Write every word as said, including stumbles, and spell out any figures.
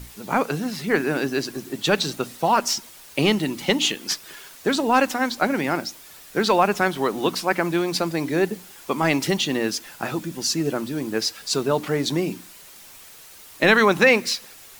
The Bible, this is here, it judges the thoughts and intentions. There's a lot of times, I'm going to be honest, there's a lot of times where it looks like I'm doing something good, but my intention is, I hope people see that I'm doing this so they'll praise me. And everyone thinks